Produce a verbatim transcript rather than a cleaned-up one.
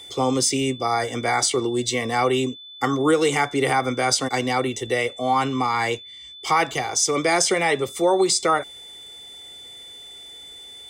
diplomacy by Ambassador Luigi Einaudi. I'm really happy to have Ambassador Einaudi today on my podcast. So Ambassador Einaudi, before we start,